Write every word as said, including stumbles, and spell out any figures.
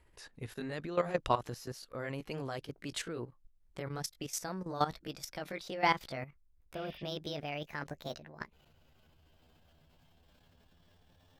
If the nebular hypothesis or anything like it be true, there must be some law to be discovered hereafter, though it may be a very complicated one.